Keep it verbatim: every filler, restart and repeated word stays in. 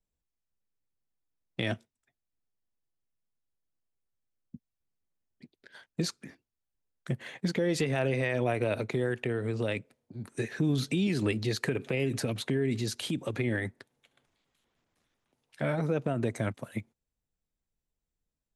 Yeah. It's it's crazy how they had like a, a character who's like who's easily just could have faded to obscurity, just keep appearing. I, I found that kind of funny.